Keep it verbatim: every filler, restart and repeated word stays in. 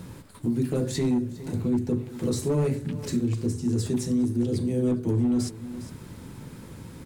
Obvykle při takovýchto proslovech příležitosti zasvěcení zdůrazňujeme povinnost